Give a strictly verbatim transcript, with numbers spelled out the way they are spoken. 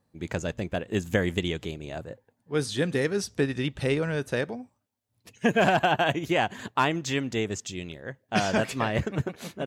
because I think that is very video gamey of it. Was Jim Davis, did he pay you under the table? Yeah, I'm Jim Davis Junior Uh, that's okay. my